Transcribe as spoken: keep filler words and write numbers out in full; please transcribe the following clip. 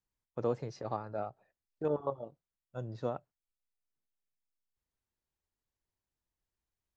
我都挺喜欢的。就嗯，你说。